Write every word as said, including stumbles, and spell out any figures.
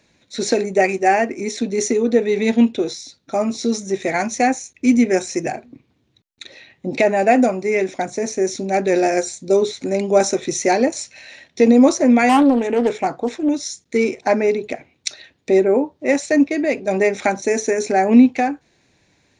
Su solidaridad y su deseo de vivir juntos, con sus diferencias y diversidad. En Canadá, donde el francés es una de las dos lenguas oficiales, tenemos el mayor número de francófonos de América. Pero es en Quebec, donde el francés es la única